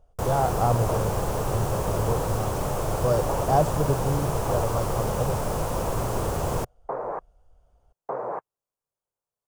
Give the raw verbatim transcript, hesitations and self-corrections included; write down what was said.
Yeah, I'm a fan. But as for the dudes that are like on the other